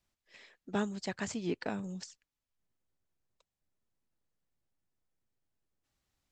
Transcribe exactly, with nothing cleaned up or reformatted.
Vamos, ya casi llegamos.